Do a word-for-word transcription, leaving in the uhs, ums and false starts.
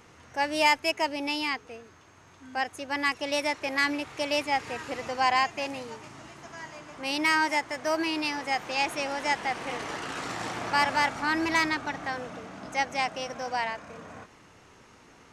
कभी आते कभी नहीं आते, पर्ची बना के ले जाते, नाम लिख के ले जाते, फिर दोबारा आते नहीं। महीना हो जाता, दो महीने हो जाते, ऐसे हो जाता, फिर बार बार फोन मिलाना पड़ता उनको, जब जाके एक दो बार आते।